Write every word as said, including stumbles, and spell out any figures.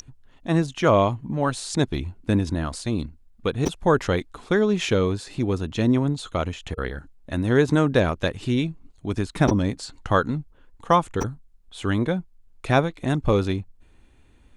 and his jaw more snippy than is now seen. But his portrait clearly shows he was a genuine Scottish Terrier, and there is no doubt that he, with his kennelmates Tartan, Crofter, Syringa, Cavac, and Posey,